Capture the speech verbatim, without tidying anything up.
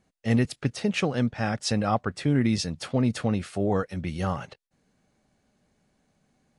and its potential impacts and opportunities in twenty twenty-four and beyond.